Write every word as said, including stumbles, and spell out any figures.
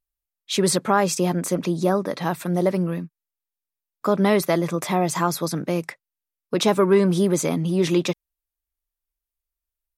She was surprised he hadn't simply yelled at her from the living room. God knows their little terrace house wasn't big. Whichever room he was in, he usually just